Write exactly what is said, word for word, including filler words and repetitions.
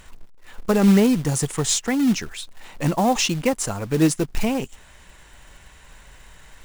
But a maid does it for strangers, and all she gets out of it is the pay.